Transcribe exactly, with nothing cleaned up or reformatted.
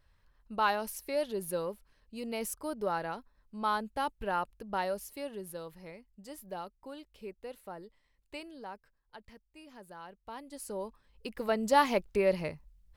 Biosphere reserve UNESCO ਦੁਆਰਾ ਮਾਨਤਾ ਪ੍ਰਾਪਤ ਬਾਇਓਸਫੀਅਰ ਰਿਜ਼ਰਵ ਹੈ, ਜਿਸ ਦਾ ਕੁੱਲ ਖੇਤਰਫਲ ਤਿੰਨ ਲੱਖ ਅਠੱਤੀ ਹਜ਼ਾਰ ਪੰਜ ਸੌ ਇਕਵੰਜਾ ਹੈਕਟੇਅਰ ਹੈ।